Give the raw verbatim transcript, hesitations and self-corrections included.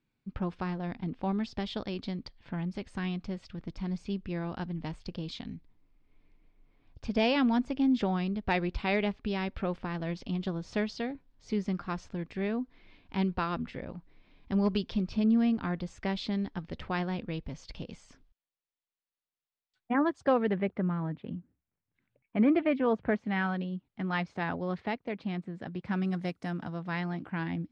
profiler, and former special agent, forensic scientist with the Tennessee Bureau of Investigation. Today I'm once again joined by retired F B I profilers Angela Surser, Susan Kostler-Drew, and Bob Drew, and we'll be continuing our discussion of the Twilight Rapist case. Now let's go over the victimology. An individual's personality and lifestyle will affect their chances of becoming a victim of a violent crime